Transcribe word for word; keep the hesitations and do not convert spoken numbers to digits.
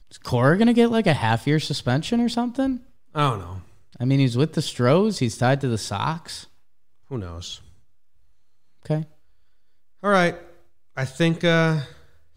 Is Cora going to get like a half-year suspension or something? I don't know. I mean, he's with the Stros. He's tied to the Sox. Who knows? Okay. All right. I think uh,